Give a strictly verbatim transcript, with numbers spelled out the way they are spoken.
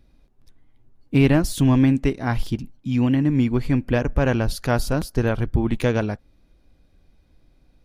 Era sumamente ágil y un enemigo ejemplar para las cazas de la República Galáctica.